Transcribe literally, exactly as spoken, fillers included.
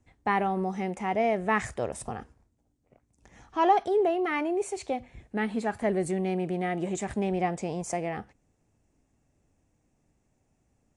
برام مهمتره وقت درست کنم. حالا این به این معنی نیستش که من هیچ وقت تلویزیون نمیبینم یا هیچ وقت نمیرم توی اینستاگرام.